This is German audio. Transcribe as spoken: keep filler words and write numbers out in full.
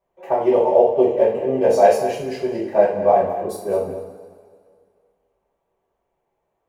kann jedoch auch durch Änderungen der seismischen Geschwindigkeiten beeinflusst werden.